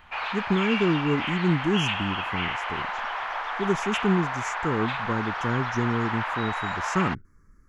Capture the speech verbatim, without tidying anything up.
Yet neither will even this be the final stage, for the system is disturbed by the child-generating force of the sun.